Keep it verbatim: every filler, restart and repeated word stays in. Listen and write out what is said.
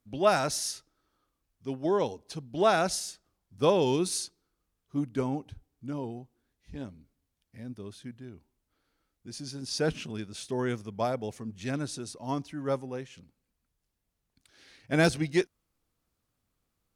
bless the world, to bless those who don't know him and those who do. This is essentially the story of the Bible from Genesis on through Revelation. And as we get